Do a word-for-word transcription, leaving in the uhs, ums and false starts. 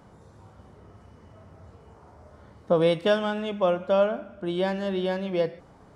તો વેચાણ માલની પડતર પ્રિયા અને રિયાની